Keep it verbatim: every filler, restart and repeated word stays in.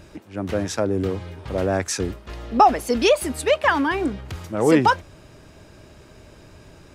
J'aime bien ça aller là, relaxer. Bon, mais c'est bien situé quand même. Ben oui. C'est pas